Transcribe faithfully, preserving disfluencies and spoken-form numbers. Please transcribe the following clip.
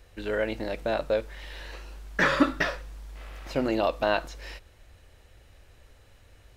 or anything like that, though. Certainly not bats.